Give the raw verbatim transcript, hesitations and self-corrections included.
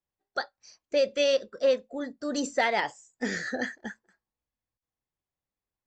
Pa- te te eh, culturizarás.